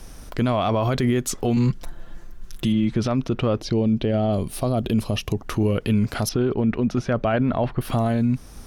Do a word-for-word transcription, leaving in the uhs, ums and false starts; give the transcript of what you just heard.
Genau, aber heute geht es um die Gesamtsituation der Fahrradinfrastruktur in Kassel und uns ist ja beiden aufgefallen,